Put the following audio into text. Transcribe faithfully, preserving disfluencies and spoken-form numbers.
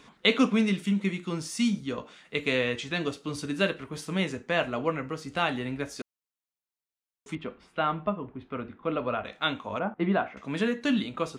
Ecco quindi il film che vi consiglio e che ci tengo a sponsorizzare per questo mese per la Warner Bros. Italia. Ringrazio l'ufficio stampa con cui spero di collaborare ancora e vi lascio, come già detto, il link qua sotto.